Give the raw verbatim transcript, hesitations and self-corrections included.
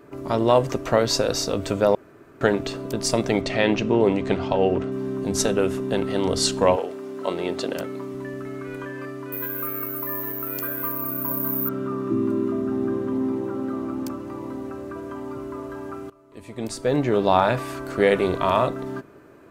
I love the process of developing print. It's something tangible and you can hold instead of an endless scroll on the internet. If you can spend your life creating art,